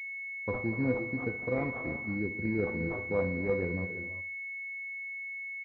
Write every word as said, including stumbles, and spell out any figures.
Подъездной список Франции и ее приверженность в плане ядерного